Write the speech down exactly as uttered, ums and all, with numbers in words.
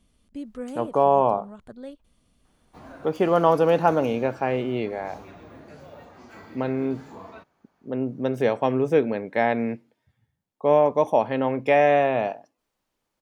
แล้วก็ก็คิดว่าน้องจะไม่ทำอย่างนี้กับใครอีกอ่ะมันมันมันเสียความรู้สึกเหมือนกันก็ก็ขอให้น้องแก้